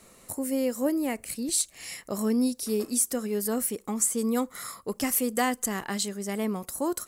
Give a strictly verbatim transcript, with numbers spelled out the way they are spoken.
Trouver Ronnie Akrish, Ronnie qui est historiosophe et enseignant au Café Date à, à Jérusalem entre autres.